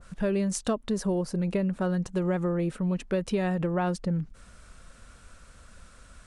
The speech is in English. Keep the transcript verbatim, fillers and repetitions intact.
Napoleon stopped his horse and again fell into the reverie from which Berthier had aroused him.